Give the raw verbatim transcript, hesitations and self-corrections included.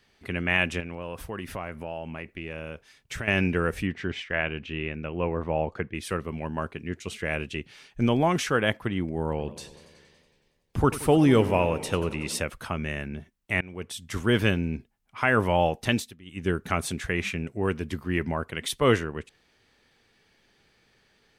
You can imagine, well, a forty-five vol might be a trend or a future strategy, and the lower vol could be sort of a more market neutral strategy. In the long short equity world, portfolio volatilities have come in, and what's driven higher vol tends to be either concentration or the degree of market exposure, which